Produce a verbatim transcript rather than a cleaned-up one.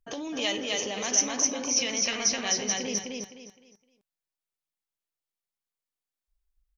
Mundial es la máxima competición internacional de esgrima.